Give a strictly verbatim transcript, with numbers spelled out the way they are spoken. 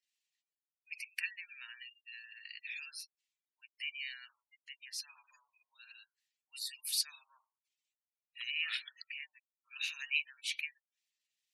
بتتكلم عن الحزن والدنيا والدنيا صعبة والظروف صعبة. ايه يا احمد الكلام اللي بتقوله علينا مش كده؟